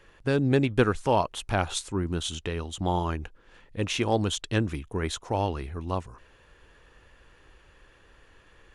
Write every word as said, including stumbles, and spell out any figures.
Then many bitter thoughts passed through Missus Dale's mind, and she almost envied Grace Crawley, her lover.